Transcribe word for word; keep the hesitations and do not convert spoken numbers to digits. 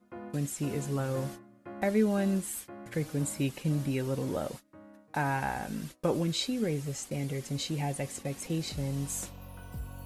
frequency is low. Everyone's frequency can be a little low. Um, but when she raises standards and she has expectations,